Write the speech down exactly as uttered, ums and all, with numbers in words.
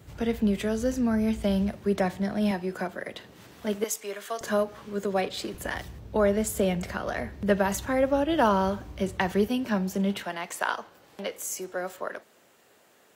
But if neutrals is more your thing, we definitely have you covered. Like this beautiful taupe with a white sheet set, or this sand color. The best part about it all is everything comes in a twin X L, and it's super affordable.